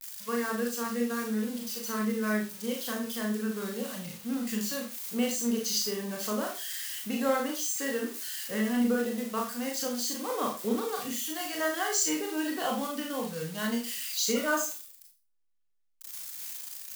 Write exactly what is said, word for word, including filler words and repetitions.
bayağıdır tahlil vermiyorum, git bir tahlil ver diye kendi kendime böyle hani mümkünse mevsim geçişlerinde falan bir görmek isterim. Ee, hani böyle bir bakmaya çalışırım ama onunla üstüne gelen her şeyde böyle bir abandone oluyorum. Yani Şehraz